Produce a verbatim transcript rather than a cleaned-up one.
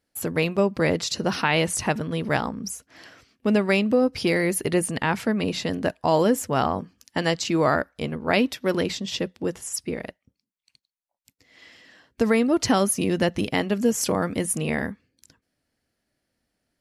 the rainbow bridge to the highest heavenly realms. When the rainbow appears, it is an affirmation that all is well and that you are in right relationship with Spirit. The rainbow tells you that the end of the storm is near.